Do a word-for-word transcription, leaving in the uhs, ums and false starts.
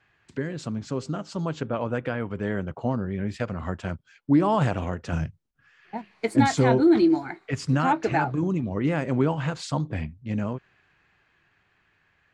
experience something. So it's not so much about, oh, that guy over there in the corner, you know, he's having a hard time. We all had a hard time. Yeah. It's and not so taboo anymore. It's not taboo about. anymore. Yeah. And we all have something, you know.